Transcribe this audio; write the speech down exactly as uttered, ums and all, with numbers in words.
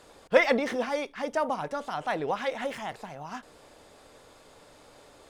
เฮ้ยอันนี้คือให้ให้เจ้าบ่าวเจ้าสาวใส่หรือว่าให้ให้แขกใส่วะ